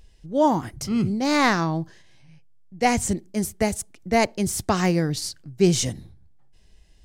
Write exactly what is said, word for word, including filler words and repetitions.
want. Mm. Now, that's an that's that inspires vision.